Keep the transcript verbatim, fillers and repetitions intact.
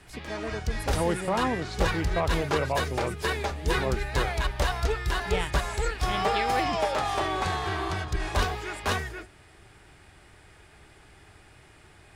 Now we found the stuff we talked a little bit about the Lord's Prayer. Yes, and here we